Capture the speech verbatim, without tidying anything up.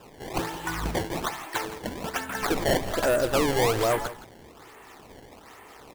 Uh, very well.